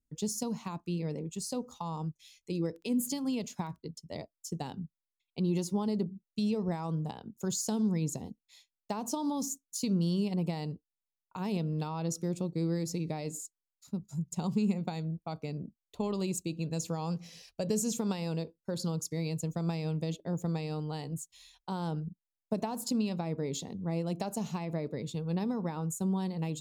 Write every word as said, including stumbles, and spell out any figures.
just so happy or they were just so calm that you were instantly attracted to their, to them and you just wanted to be around them for some reason. That's almost to me. And again, I am not a spiritual guru. So you guys tell me if I'm fucking totally speaking this wrong, but this is from my own personal experience and from my own vision or from my own lens. Um, But that's to me a vibration, right? Like that's a high vibration. When I'm around someone and I